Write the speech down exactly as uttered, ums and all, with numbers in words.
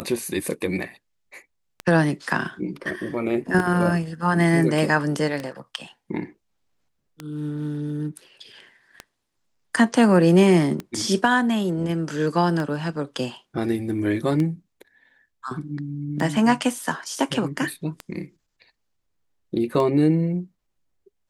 맞출 수도 있었겠네. 그러니까. 음, 이번에 어, 이번에는 생각해. 내가 문제를 내볼게. 음. 음, 카테고리는 음. 집 안에 있는 물건으로 해볼게. 안에 있는 물건? 어, 음, 나 생각했어. 시작해볼까? 생각했어? 음. 이거는